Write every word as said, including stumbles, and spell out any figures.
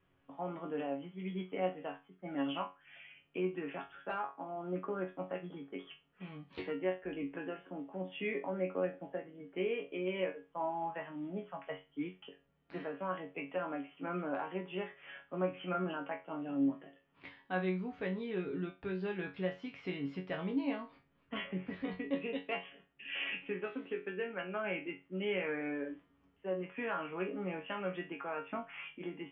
rendre de la visibilité à des artistes émergents et de faire tout ça en éco-responsabilité. Mmh. C'est-à-dire que les puzzles sont conçus en éco-responsabilité et sans vernis, sans plastique, de façon à respecter un maximum, à réduire au maximum l'impact environnemental. Avec vous, Fanny, le puzzle classique, c'est, c'est terminé, hein? J'espère. C'est surtout que le puzzle maintenant est destiné, euh, ça n'est plus un jouet, mais aussi un objet de décoration. Il est destiné